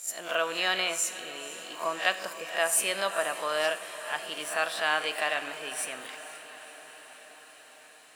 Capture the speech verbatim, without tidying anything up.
en reuniones y, y contactos que está haciendo para poder agilizar ya de cara al mes de diciembre.